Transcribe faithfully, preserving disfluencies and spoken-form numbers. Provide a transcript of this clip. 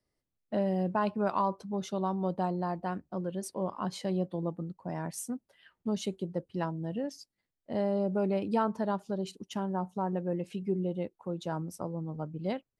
Ee, belki böyle altı boş olan modellerden alırız. O aşağıya dolabını koyarsın. Onu o şekilde planlarız. Ee, böyle yan taraflara işte uçan raflarla böyle figürleri koyacağımız alan olabilir.